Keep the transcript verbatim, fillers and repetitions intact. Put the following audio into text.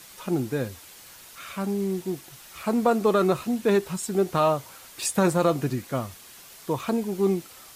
타는데 한국 한반도라는 한 배에 탔으면 다 비슷한 사람들이니까 또 한국은